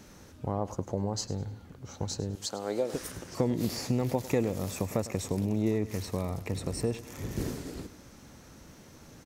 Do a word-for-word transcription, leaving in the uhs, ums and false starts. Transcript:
Voilà, après pour moi, c'est, je pense que c'est un régal. Comme n'importe quelle surface, qu'elle soit mouillée, qu'elle soit, qu'elle soit sèche,